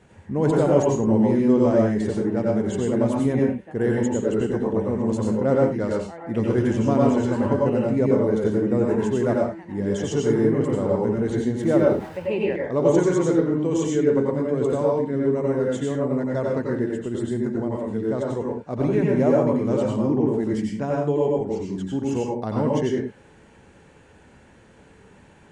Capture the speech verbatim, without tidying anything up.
No estamos promoviendo la inestabilidad de Venezuela, más bien creemos que el respeto por las normas democráticas y los derechos humanos es la mejor garantía para la estabilidad de Venezuela, y a eso se debe nuestra orden presidencial. A la vocera se le preguntó si el Departamento de Estado tiene alguna reacción a una carta que el expresidente cubano Fidel Castro habría enviado a Nicolás Maduro felicitándolo por su discurso anoche